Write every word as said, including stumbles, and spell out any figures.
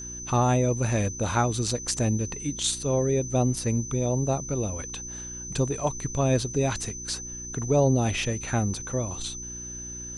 High overhead the houses extended, each story advancing beyond that below it, until the occupiers of the attics could well nigh shake hands across.